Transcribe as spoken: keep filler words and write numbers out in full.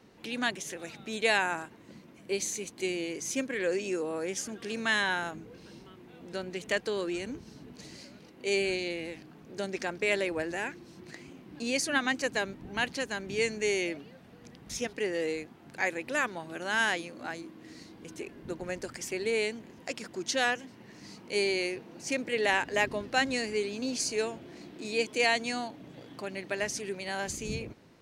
El clima que se respira es, este, siempre lo digo, es un clima donde está todo bien, eh, donde campea la igualdad, y es una marcha, tam, marcha también de, siempre de, hay reclamos, ¿verdad? Hay, hay este, documentos que se leen, hay que escuchar, eh, siempre la, la acompaño desde el inicio, y este año con el Palacio iluminado así,